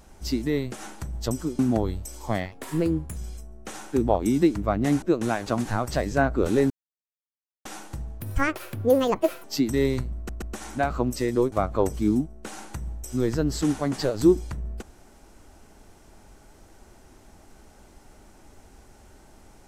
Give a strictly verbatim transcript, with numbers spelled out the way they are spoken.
Chị D, chống cự mồi, khỏe. Minh từ bỏ ý định và nhanh tượng lại chóng tháo chạy ra cửa lên. Thoát, nhưng ngay lập tức chị D đã khống chế đối và cầu cứu. Người dân xung quanh trợ giúp.